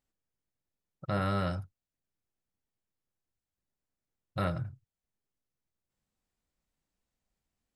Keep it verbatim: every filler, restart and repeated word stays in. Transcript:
อ่าอ่า